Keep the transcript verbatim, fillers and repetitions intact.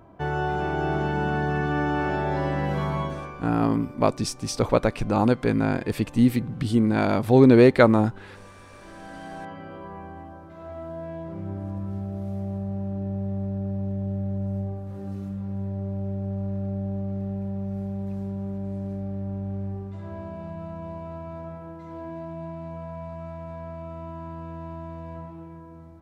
Um, maar het is, het is toch wat ik gedaan heb en uh, effectief, ik begin uh, volgende week aan... Uh,